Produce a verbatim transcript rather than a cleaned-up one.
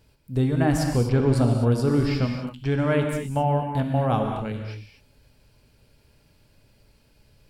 The UNESCO Jerusalem resolution generates more and more outrage.